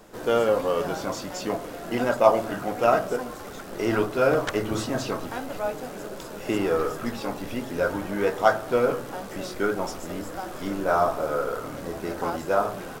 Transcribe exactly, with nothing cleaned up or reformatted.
De science-fiction, il n'a pas rompu le contact, et l'auteur est aussi un scientifique. Et euh, plus que scientifique, il a voulu être acteur, puisque dans ce livre, il a euh, été candidat